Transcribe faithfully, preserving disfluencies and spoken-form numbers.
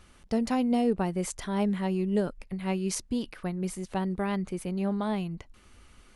Don't I know by this time how you look and how you speak when Missus Van Brandt is in your mind?